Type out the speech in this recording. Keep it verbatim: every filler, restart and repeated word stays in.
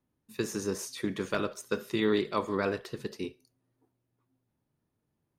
physicist who developed the theory of relativity.